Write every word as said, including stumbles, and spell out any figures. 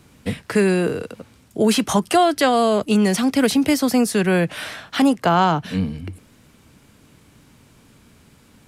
그 옷이 벗겨져 있는 상태로 심폐소생술을 하니까 음.